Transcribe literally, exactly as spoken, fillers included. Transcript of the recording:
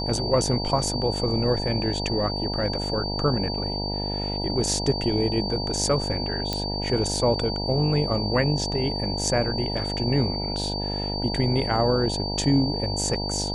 as it was impossible for the North Enders to occupy the fort permanently. It was stipulated that the South Enders should assault it only on Wednesday and Saturday afternoons, between the hours of two and six.